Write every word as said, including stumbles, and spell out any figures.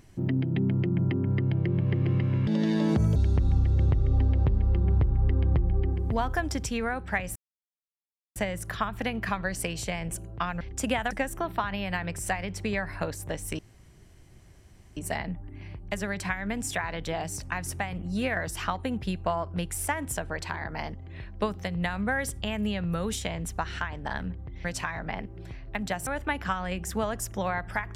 Welcome to T. Rowe Price's Confident Conversations on Together. Jessica Sclafani, and I'm excited to be your host this season. As a retirement strategist, I've spent years helping people make sense of retirement, both the numbers and the emotions behind them. Retirement. I'm Jessica with my colleagues. We'll explore practical